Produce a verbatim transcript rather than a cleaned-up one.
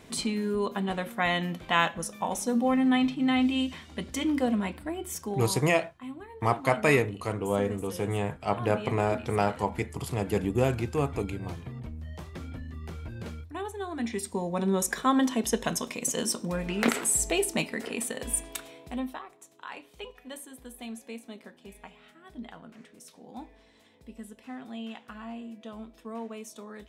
to another friend that was also born in nineteen ninety but didn't go to my grade school. Dosennya, maaf kata ya, bukan doain dosennya. Abda pernah kena COVID terus ngajar juga gitu atau gimana? When I was in elementary school, one of the most common types of pencil cases were these Spacemaker cases. And in fact, I think this is the same Spacemaker case I had in elementary school, because apparently I don't throw away storage